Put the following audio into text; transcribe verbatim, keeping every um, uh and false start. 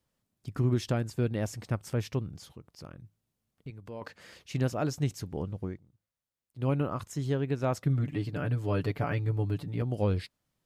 Die Grübelsteins würden erst in knapp zwei Stunden zurück sein. Ingeborg schien das alles nicht zu beunruhigen. Die neunundachtzigjährige saß gemütlich in eine Wolldecke eingemummelt in ihrem Rollstuhl.